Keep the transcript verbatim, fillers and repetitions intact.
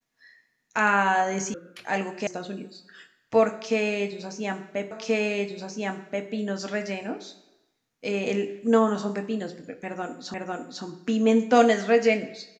a decir algo que Estados Unidos, porque ellos hacían, pe- que ellos hacían pepinos rellenos. Eh, el- no, no son pepinos, pe- perdón, son, perdón, son pimentones rellenos.